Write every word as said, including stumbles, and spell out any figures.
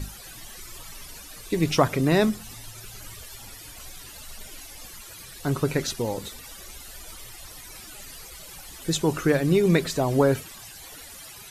Give your track a name and click export. This will create a new mixdown wave